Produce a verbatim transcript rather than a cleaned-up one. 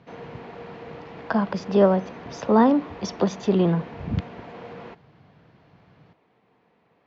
как сделать слайм из пластилина